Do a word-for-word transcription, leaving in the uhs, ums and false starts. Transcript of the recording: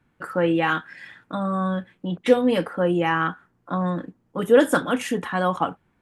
可以呀，嗯，你蒸也可以啊，嗯，我觉得怎么吃它都好